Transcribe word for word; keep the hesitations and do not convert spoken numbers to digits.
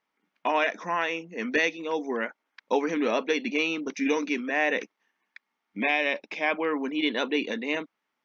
all that crying and begging over over him to update the game, but you don't get mad at mad at Kabler when he didn't update a damn